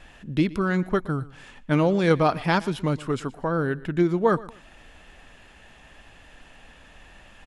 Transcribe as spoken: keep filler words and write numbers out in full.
deeper and quicker, and only about half as much was required to do the work.